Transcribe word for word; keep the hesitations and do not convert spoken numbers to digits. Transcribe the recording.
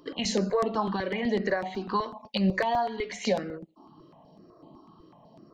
y soporta un carril de tráfico en cada dirección.